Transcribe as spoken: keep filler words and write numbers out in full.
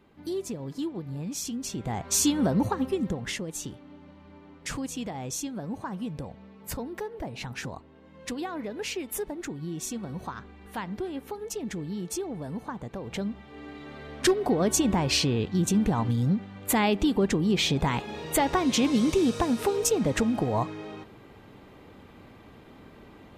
一九一五年兴起的新文化运动说起。初期的新文化运动，从根本上说，主要仍是资本主义新文化反对封建主义旧文化的斗争。中国近代史已经表明，在帝国主义时代，在半殖民地半封建的中国，